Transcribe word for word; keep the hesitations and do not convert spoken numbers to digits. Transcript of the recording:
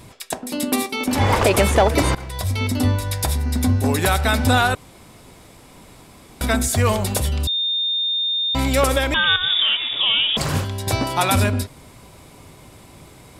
Taking selfies. Voy a cantar canción de mi a la rep